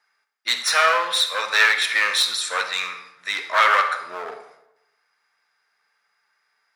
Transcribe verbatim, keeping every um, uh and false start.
It tells of their experiences fighting the Iraq War.